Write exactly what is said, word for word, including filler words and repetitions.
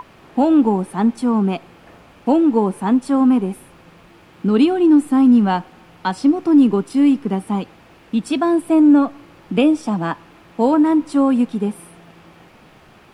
本郷三丁目、本郷三丁目です。乗り降りの際には足元にご注意ください。いちばん線の電車は方南町行きです。